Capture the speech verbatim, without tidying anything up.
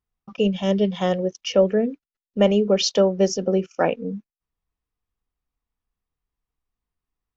Walking hand-in-hand with children, many were still visibly frightened.